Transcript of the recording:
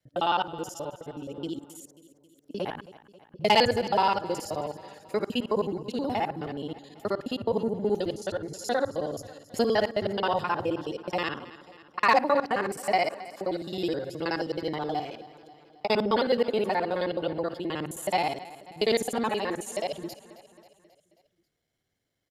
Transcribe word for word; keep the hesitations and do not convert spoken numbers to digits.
dog whistle for the elites. Yeah, that is a dog whistle for people who do have money, for people who move in certain circles, to let them know how they get down. I worked on set for years when I lived in L A. And one of the things I learned when working on set, there's somebody on set who's